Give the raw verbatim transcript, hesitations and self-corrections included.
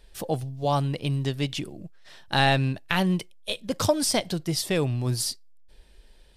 of one individual. Um, and it, the concept of this film was